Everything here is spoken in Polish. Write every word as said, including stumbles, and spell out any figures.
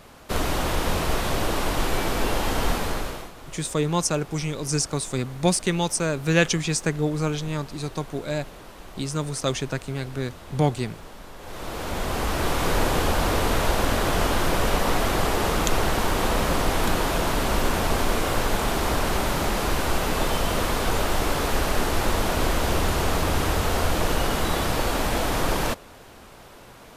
Utracił swoje moce, ale później odzyskał swoje boskie moce, wyleczył się z tego uzależnienia od izotopu E i znowu stał się takim jakby bogiem.